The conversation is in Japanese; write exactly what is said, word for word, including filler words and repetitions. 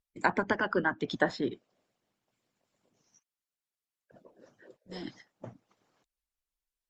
暖かくなってきたし。ね。